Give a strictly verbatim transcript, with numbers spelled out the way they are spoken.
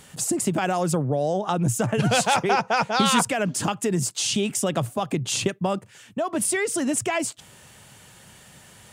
sixty-five dollars a roll on the side of the street. He's just got them tucked in his cheeks like a fucking chipmunk. No, but seriously, this guy's